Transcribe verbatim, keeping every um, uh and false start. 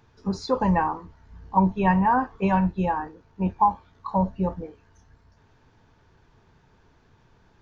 au Suriname, en Guyana et en Guyane, mais pas confirmé.